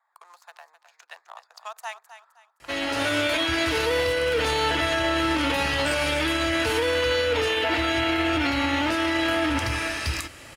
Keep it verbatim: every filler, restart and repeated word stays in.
und musst halt deinen Studentenausweis vorzeigen.